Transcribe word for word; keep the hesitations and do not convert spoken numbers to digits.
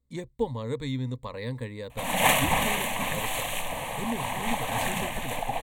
എപ്പോ മഴ പെയ്യുമെന്ന് പറയാൻ കഴിയാത്ത കാലാവസ്ഥ എന്നെ വലിയ ആശങ്കയിലാക്കുന്നു.